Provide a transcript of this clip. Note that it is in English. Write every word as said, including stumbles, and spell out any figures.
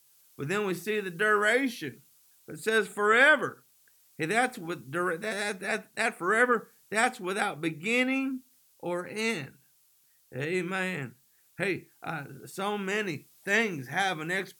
But then we see the duration. It says forever. Hey, that's with that, that, that forever, that's without beginning or end. Amen. Hey, uh, so many things have an expiration.